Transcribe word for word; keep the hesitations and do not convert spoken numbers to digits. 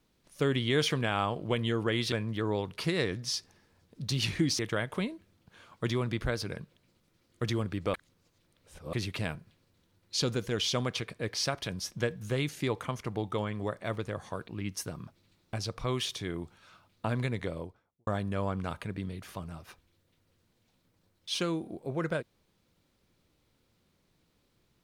thirty years from now, when you're raising your old kids, do you see a drag queen? Or do you want to be president? Or do you want to be both? Because you can. So that there's so much acceptance that they feel comfortable going wherever their heart leads them, as opposed to, I'm going to go where I know I'm not going to be made fun of. So what about